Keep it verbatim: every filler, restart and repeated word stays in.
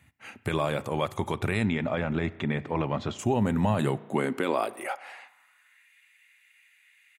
Pelaajat ovat koko treenien ajan leikkineet olevansa Suomen maajoukkueen pelaajia.